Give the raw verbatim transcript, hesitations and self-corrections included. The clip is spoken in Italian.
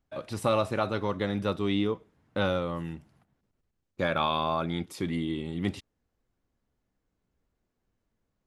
c'è stata la serata che ho organizzato io, ehm, che era all'inizio di il venticinque